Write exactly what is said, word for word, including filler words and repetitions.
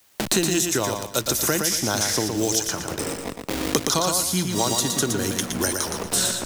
quit his job at the French National Water Company because he wanted to make records.